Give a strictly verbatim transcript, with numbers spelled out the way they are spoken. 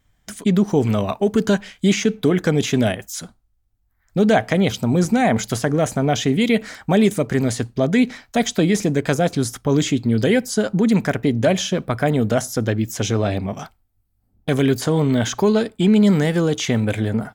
и духовного опыта еще только начинается. Ну да, конечно, мы знаем, что согласно нашей вере молитва приносит плоды, так что если доказательств получить не удается, будем корпеть дальше, пока не удастся добиться желаемого. Эволюционная школа имени Невилла Чемберлина.